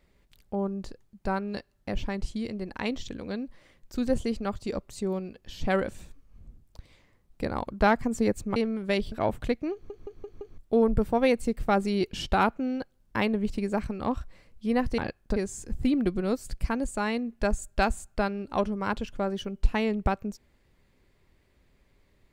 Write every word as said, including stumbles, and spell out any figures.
Und dann erscheint hier in den Einstellungen zusätzlich noch die Option Sheriff. Genau, da kannst du jetzt mal eben welchen raufklicken. Und bevor wir jetzt hier quasi starten, eine wichtige Sache noch. Je nachdem, welches Theme du benutzt, kann es sein, dass das dann automatisch quasi schon Teilen-Buttons